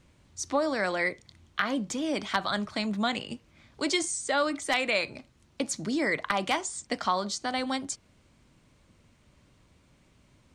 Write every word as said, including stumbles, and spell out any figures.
Spoiler alert, I did have unclaimed money, which is so exciting. It's weird. I guess the college that I went to